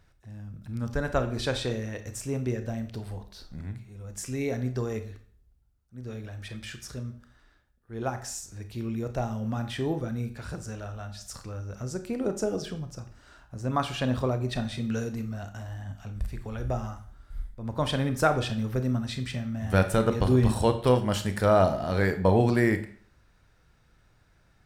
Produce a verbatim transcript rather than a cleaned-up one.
אני נותן את הרגשה שאצלי הם בידיים טובות. כאילו, אצלי אני דואג. אני דואג להם שהם פשוט צריכים רילקס, וכאילו להיות האומן שהוא, ואני אקח את זה לאן שצריך לזה. אז זה כאילו יוצר איזשהו מצב. אז זה משהו שאני יכול להגיד שאנשים לא יודעים על מפיק, אולי במקום שאני נמצא בו, שאני עובד עם אנשים שהם ידועים. והצד הפחות טוב, מה שנקרא, הרי ברור לי,